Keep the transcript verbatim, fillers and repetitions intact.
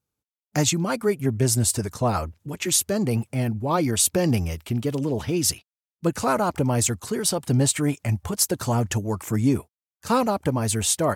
As you migrate your business to the cloud, what you're spending and why you're spending it can get a little hazy. But Cloud Optimizer clears up the mystery and puts the cloud to work for you. Cloud Optimizer's start